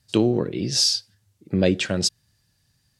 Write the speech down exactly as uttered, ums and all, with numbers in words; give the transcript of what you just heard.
stories may transform